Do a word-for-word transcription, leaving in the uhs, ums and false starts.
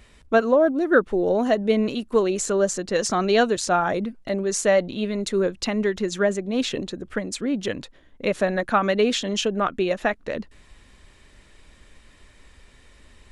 But Lord Liverpool had been equally solicitous on the other side, and was said even to have tendered his resignation to the Prince Regent, if an accommodation should not be effected.